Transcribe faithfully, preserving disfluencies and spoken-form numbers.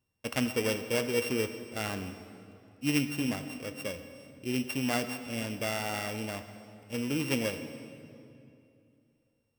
that comes to weight. They have the issue with um, eating too much, let's say. Eating too much and, uh, you know, and losing weight.